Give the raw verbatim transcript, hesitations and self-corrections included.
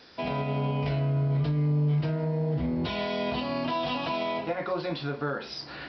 Then it goes into the verse.